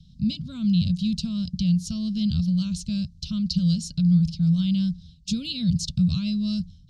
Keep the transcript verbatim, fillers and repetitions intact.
Mitt Romney of Utah, Dan Sullivan of Alaska, Thom Tillis of North Carolina, Joni Ernst of Iowa,